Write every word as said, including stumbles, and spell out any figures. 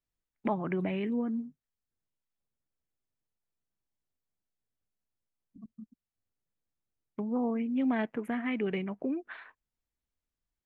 Bỏ đứa bé luôn. Đúng rồi, nhưng mà thực ra hai đứa đấy nó cũng